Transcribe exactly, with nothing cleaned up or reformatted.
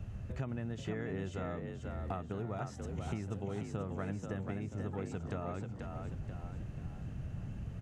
Coming in this year is, uh, is uh, uh, Billy West. Uh, Billy West. He's the voice He's of Ren and Stimpy. He's the voice of Doug.